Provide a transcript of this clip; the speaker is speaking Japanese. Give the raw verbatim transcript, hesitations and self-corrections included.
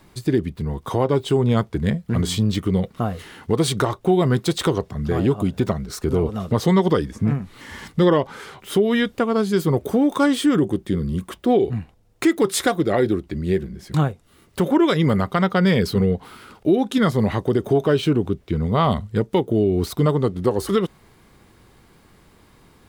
フジテレビっていうのは川田町にあってね、あの新宿の、うんはい、私学校がめっちゃ近かったんで、はいはい、よく行ってたんですけど、まあ、そんなことはいいですね、うん、だからそういった形でその公開収録っていうのに行くと、うん、結構近くでアイドルって見えるんですよ、はい、ところが今なかなかねその大きなその箱で公開収録っていうのがやっぱこう少なくなって、だからそれ